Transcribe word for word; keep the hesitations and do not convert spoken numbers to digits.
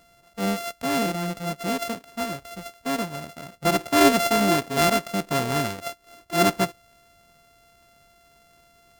inspired onto a basic path to start over, but it's kind of a thing like a lot of people learn. And